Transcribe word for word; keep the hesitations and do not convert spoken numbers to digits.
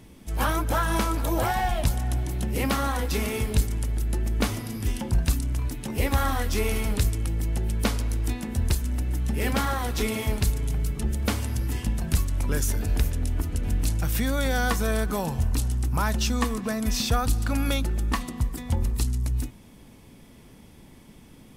Pam pam away. Imagine, imagine, imagine. Listen, a few years ago, my children shocked me.